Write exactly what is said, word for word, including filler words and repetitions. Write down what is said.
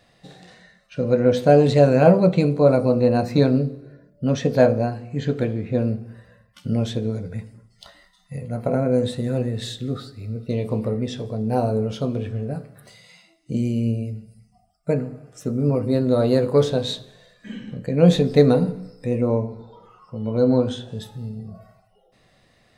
Sobre los tales ya de largo tiempo la condenación no se tarda y su perdición no se duerme. Eh, la palabra del Señor es luz y no tiene compromiso con nada de los hombres, ¿verdad? Y bueno, estuvimos viendo ayer cosas, aunque no es el tema, pero como lo hemos